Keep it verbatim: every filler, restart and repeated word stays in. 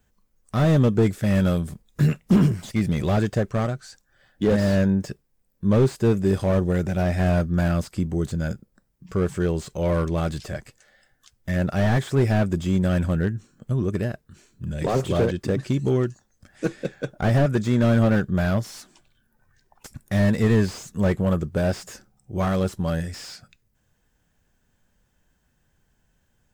I am a big fan of, excuse me, Logitech products. Yes. And most of the hardware that I have, mouse, keyboards, and that peripherals are Logitech. And I actually have the G nine hundred. Oh, look at that. Nice Logitech, Logitech keyboard. I have the G nine hundred mouse, and it is like one of the best wireless mice